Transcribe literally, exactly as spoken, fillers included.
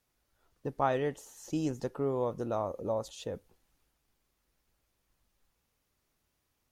The pirates seize the crew of the lost ship.